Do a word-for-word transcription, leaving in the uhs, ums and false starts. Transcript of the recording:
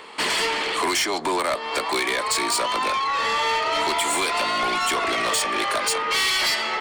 Хрущев был рад такой реакции Запада. Хоть в этом мы утерли нос американцам.